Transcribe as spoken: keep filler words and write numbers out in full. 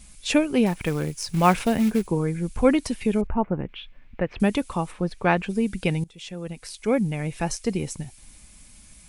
Shortly afterwards, Marfa and Grigori reported to Fyodor Pavlovich that Smerdjakov was gradually beginning to show an extraordinary fastidiousness.